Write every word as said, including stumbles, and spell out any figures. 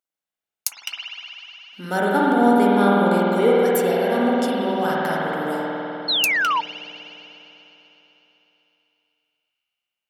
Maruga mothe ma Mũgĩkũyũ matiagaga mũkimo wa kanũrũra.